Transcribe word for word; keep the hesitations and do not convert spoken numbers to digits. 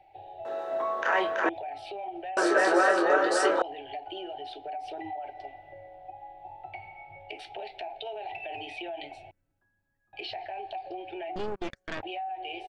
Ay, mi corazón, ver los ecos de los latidos de su corazón muerto. Expuesta a todas las perdiciones, ella canta junto a una niña extraviada que es